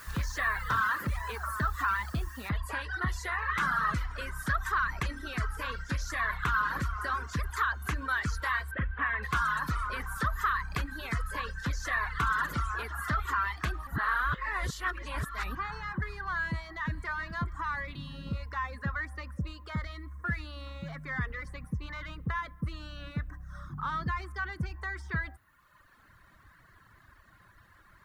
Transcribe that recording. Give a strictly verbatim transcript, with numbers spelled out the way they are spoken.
your shirt off. It's so hot in here, take my shirt off. It's so hot in here, take your shirt off. Don't you talk too much, that's a turn off. It's so hot in here, take your shirt off. It's so hot in here. Hey everyone, I'm throwing a party. Guys over six feet get in free. If you're under six feet, it ain't that deep. All guys gotta take their shirts